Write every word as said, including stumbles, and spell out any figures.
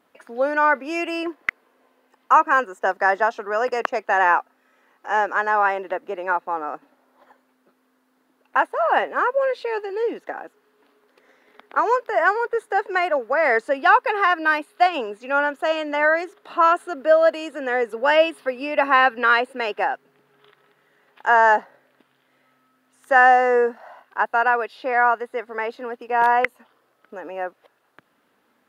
Lunar Beauty. All kinds of stuff, guys. Y'all should really go check that out. Um, I know I ended up getting off on a... I saw it, and I want to share the news, guys. I want the I want this stuff made aware, so y'all can have nice things. You know what I'm saying? There is possibilities, and there is ways for you to have nice makeup. Uh, so, I thought I would share all this information with you guys. Let me go